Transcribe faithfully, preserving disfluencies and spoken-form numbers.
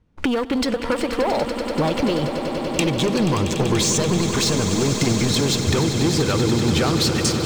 Be open to the perfect role, like me. In a given month, over seventy percent of LinkedIn users don't visit other leading job sites.